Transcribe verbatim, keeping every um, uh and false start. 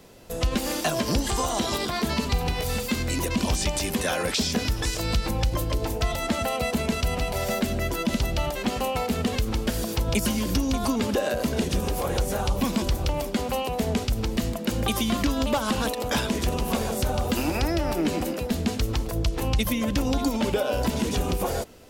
and move on in the positive direction. If you do good, uh, you do it for yourself. If you do bad, uh, you do it for yourself. Mm. If you do good, uh, you do it for yourself.